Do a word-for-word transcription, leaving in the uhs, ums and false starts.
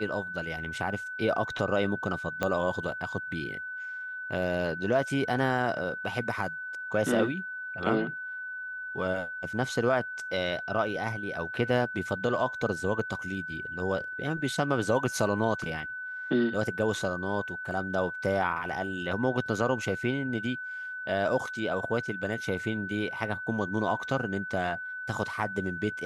ايه الافضل يعني، مش عارف ايه اكتر رأي ممكن افضله او اخد اخد بيه يعني. آه، دلوقتي انا آه، بحب حد كويس امم. قوي، تمام. امم. وفي نفس الوقت آه، رأي اهلي او كده بيفضلوا اكتر الزواج التقليدي، اللي هو يعني بيسمى بزواج الصالونات يعني، امم. اللي هو تتجوز صالونات والكلام ده وبتاع. على الاقل هم وجهة نظرهم شايفين ان دي آه، اختي او اخواتي البنات شايفين دي حاجه هتكون مضمونه اكتر، ان انت تاخد حد من بيت